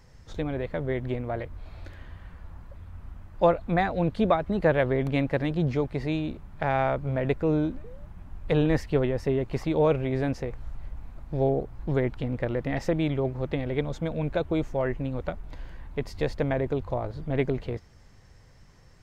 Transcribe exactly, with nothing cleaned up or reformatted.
इसलिए मैंने देखा वेट गेन वाले। और मैं उनकी बात नहीं कर रहा वेट गेन करने की जो किसी मेडिकल इलनेस की वजह से या किसी और रीज़न से वो वेट गेन कर लेते हैं, ऐसे भी लोग होते हैं, लेकिन उसमें उनका कोई फॉल्ट नहीं होता, it's just a medical cause, medical case.